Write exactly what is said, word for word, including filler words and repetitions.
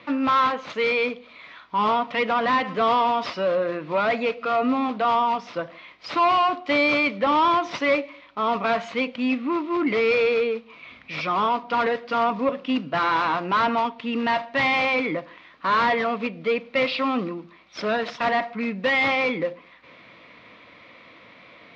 Massé, entrez dans la danse, voyez comme on danse, sautez, dansez, embrassez qui vous voulez. J'entends le tambour qui bat, maman qui m'appelle, allons vite, dépêchons-nous, ce sera la plus belle.